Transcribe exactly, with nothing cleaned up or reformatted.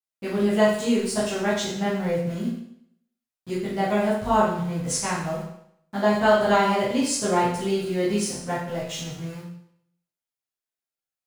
It would have left you such a wretched memory of me. You could never have pardoned me the scandal, and I felt that I had at least the right to leave you a decent recollection of me.